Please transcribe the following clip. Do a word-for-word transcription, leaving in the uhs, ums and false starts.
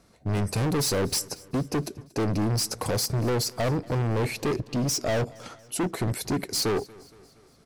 Nintendo selbst bietet den Dienst kostenlos an und möchte dies auch zukünftig so